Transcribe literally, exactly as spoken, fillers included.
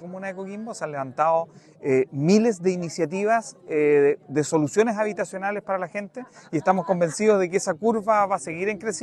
Comuna de Coquimbo se han levantado eh, miles de iniciativas eh, de, de soluciones habitacionales para la gente y estamos convencidos de que esa curva va a seguir en crecimiento.